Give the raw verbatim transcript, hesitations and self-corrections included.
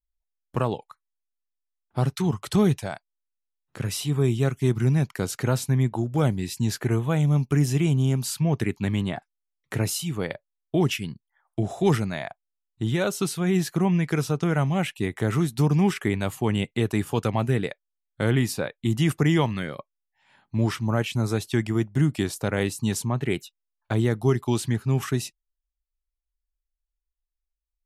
Пролог. «Артур, кто это?» Красивая яркая брюнетка с красными губами, с нескрываемым презрением смотрит на меня. Красивая, очень, ухоженная. Я со своей скромной красотой ромашки кажусь дурнушкой на фоне этой фотомодели. «Алиса, иди в приемную!» Муж мрачно застегивает брюки, стараясь не смотреть, а я, горько усмехнувшись,